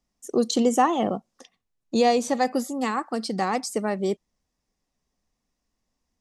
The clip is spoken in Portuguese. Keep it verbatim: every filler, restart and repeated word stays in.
utilizar ela. E aí você vai cozinhar a quantidade, você vai ver